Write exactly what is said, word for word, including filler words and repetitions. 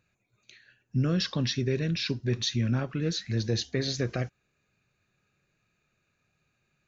No es consideren subvencionables les despeses de taxes